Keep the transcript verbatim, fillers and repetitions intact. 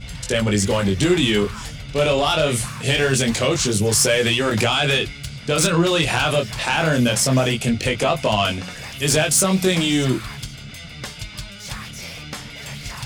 understand what he's going to do to you. But a lot of hitters and coaches will say that you're a guy that doesn't really have a pattern that somebody can pick up on. Is that something you